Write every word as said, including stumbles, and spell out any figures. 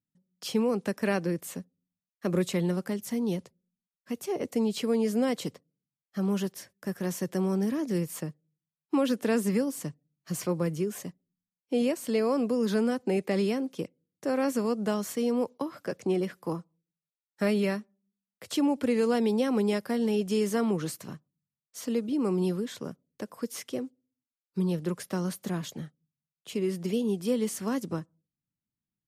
Чему он так радуется? Обручального кольца нет. Хотя это ничего не значит. А может, как раз этому он и радуется? Может, развелся, освободился? Если он был женат на итальянке, то развод дался ему ох, как нелегко. А я? К чему привела меня маниакальная идея замужества? С любимым не вышло, так хоть с кем? Мне вдруг стало страшно. Через две недели свадьба.